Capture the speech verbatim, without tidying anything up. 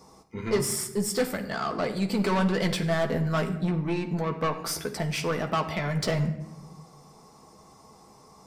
Mm-hmm. It's it's different now. Like you can go onto the internet and like you read more books potentially about parenting.